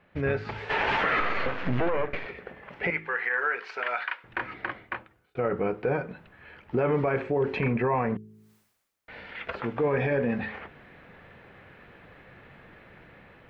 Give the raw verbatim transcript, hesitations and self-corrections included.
this book paper here. It's uh sorry about that, eleven by fourteen drawing. So we'll go ahead and